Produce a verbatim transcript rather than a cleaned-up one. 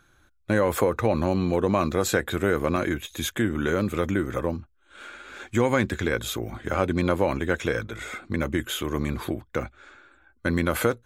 när jag har fört honom och de andra sex rövarna ut till Skulön för att lura dem. Jag var inte klädd så. Jag hade mina vanliga kläder, mina byxor och min skjorta. Men mina fötter